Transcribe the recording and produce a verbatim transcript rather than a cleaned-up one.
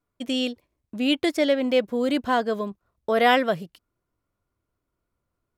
രീതിയിൽ വീട്ടുചെലവിന്റെ ഭൂരിഭാഗവും ഒരാൾ വഹിക്കും.